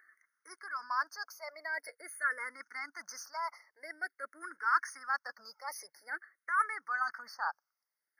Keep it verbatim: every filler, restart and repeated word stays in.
एक रोमांचक सेमिनार च हिस्सा लैने परैंत जिसलै में महत्वपूर्ण गाह्क सेवा तकनीकां सिक्खियां तां में बड़ा खुश हा।